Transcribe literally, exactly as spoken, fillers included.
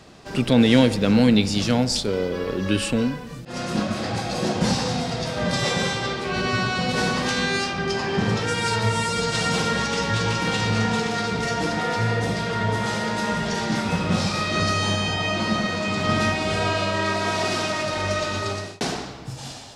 Tout en ayant évidemment une exigence de son.